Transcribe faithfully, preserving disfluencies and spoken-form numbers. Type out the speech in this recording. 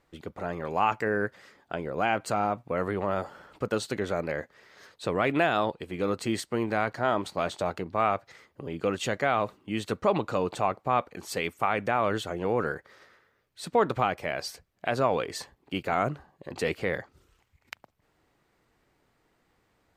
You can put on your locker, on your laptop, wherever you want to put those stickers on there. So right now, if you go to teespring.com slash talkingpop, and when you go to check out, use the promo code TalkPop and save five dollars on your order. Support the podcast. As always, geek on and take care.